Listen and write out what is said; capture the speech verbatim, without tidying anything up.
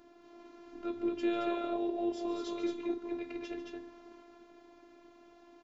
The butcher also is cooking in the kitchen.